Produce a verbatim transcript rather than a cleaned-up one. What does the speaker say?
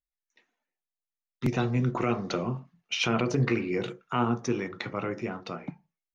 Bydd angen gwrando, siarad yn glir a dilyn cyfarwyddiadau